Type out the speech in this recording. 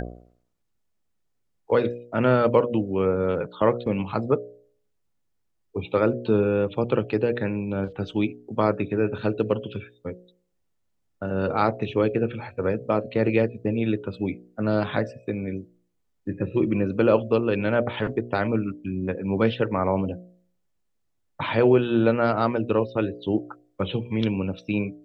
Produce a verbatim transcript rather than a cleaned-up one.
كويس. انا برضو آه، اتخرجت من محاسبه، واشتغلت آه، فتره كده كان تسويق، وبعد كده دخلت برضو في الحسابات. آه، قعدت شويه كده في الحسابات، بعد كده رجعت تاني للتسويق. انا حاسس ان التسويق بالنسبه لي افضل، لان انا بحب التعامل المباشر مع العملاء. بحاول ان انا اعمل دراسه للسوق، بشوف مين المنافسين،